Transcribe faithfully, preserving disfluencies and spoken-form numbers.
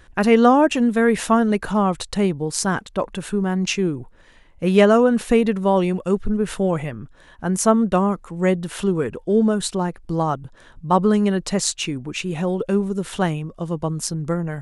At a large and very finely carved table sat Doctor Fu Manchu. A yellow and faded volume open before him, and some dark red fluid, almost like blood, bubbling in a test tube which he held over the flame of a Bunsen burner.